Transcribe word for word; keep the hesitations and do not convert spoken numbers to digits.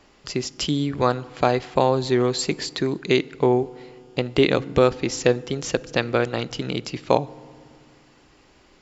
This is T one five four Zero six two eight O and Date of birth is seventeen September nineteen eighty-four.